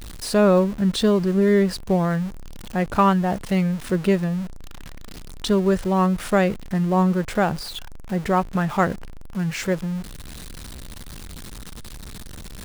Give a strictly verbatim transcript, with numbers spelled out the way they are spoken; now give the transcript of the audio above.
So, until delirious born, I con that thing forgiven, till with long fright and longer trust I drop my heart unshriven.